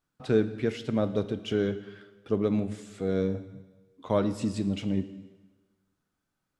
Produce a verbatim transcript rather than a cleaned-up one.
Pierwszy temat dotyczy problemów koalicji Zjednoczonej